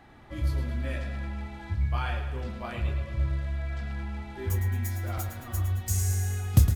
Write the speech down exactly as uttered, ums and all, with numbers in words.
Beats on the net. Buy it, don't bite it. Bill Beats dot com.